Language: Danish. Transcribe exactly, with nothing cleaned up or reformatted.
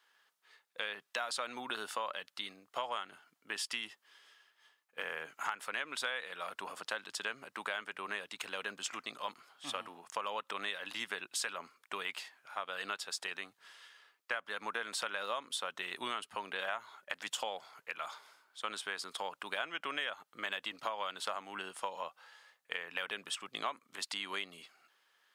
Øh, der er så en mulighed for, at dine pårørende, hvis de øh, har en fornemmelse af, eller du har fortalt det til dem, at du gerne vil donere, de kan lave den beslutning om, mm-hmm. så du får lov at donere alligevel, selvom du ikke har været inde og tage stilling. Der bliver modellen så lavet om, så det udgangspunktet er, at vi tror, eller sundhedsvæsenet tror, at du gerne vil donere, men at dine pårørende så har mulighed for at øh, lave den beslutning om, hvis de er uenige.